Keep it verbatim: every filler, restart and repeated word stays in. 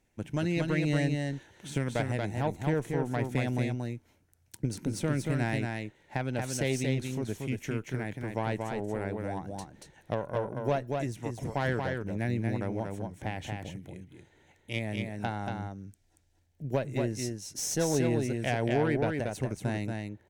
much money I bring in, in concerned about having health care for my family. family. I'm concerned, can I have enough savings for the future? Can I provide for what I want? Or, or, or what, what is required, required of me, not even what I want from a passion point of view. And um, what, what is silly is I worry about that sort of thing